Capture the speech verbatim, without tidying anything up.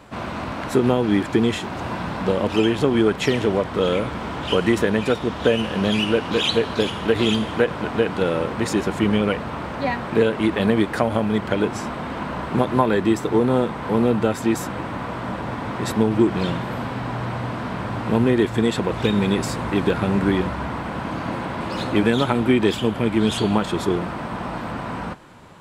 So now we finish the observation. So we will change the water for this and then just put ten and then let let let let, let him let, let let the this is a female, right? Yeah. Let her eat and then we count how many pellets. Not not like this. The owner owner does this. It's no good, you know. Normally they finish about ten minutes if they're hungry. You know. If they're not hungry, there's no point giving so much also.